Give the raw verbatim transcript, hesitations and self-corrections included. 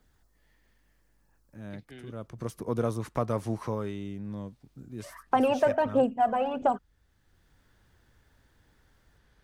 mhm. która po prostu od razu wpada w ucho i no jest Pani doktor Klica, pani co?